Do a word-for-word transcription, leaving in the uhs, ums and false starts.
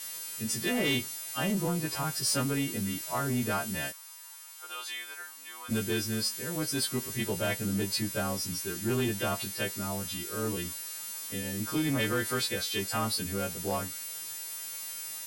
And today, I am going to talk to somebody in the R E dot net. For those of you that are new in the business, there was this group of people back in the mid two thousands that really adopted technology early, and including my very first guest, Jay Thompson, who had the blog